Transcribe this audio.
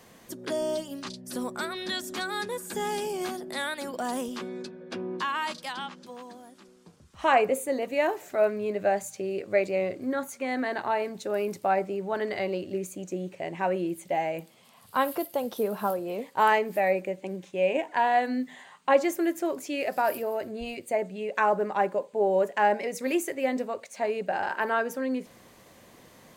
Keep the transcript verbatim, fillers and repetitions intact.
To blame, so I'm just gonna say it anyway. I got bored. Hi, this is Olivia from University Radio Nottingham, and I am joined by the one and only Lucy Deacon. How are you today? I'm good, thank you. How are you? I'm very good, thank you. Um, I just want to talk to you about your new debut album, I Got Bored. Um, it was released at the end of October, and I was wondering if